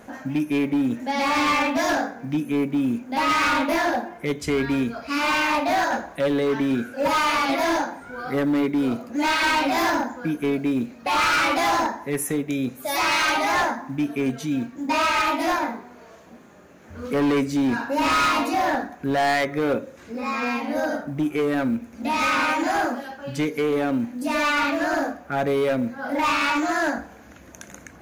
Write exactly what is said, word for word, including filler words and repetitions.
B A D bad, D A D bad, H A D had, L A D lad, M A D mad, P A D bad, S A D sad, B A G bad, L A G lag, lag, lag, D A M dam, J A M jam, R A M ram.